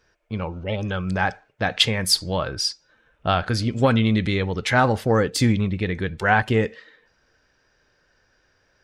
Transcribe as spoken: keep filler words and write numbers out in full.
you know, random that that chance was. Because uh, one, you need to be able to travel for it. Two, you need to get a good bracket.